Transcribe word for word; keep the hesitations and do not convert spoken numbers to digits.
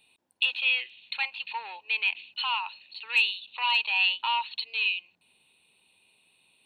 It is twenty-four minutes past three, Friday afternoon.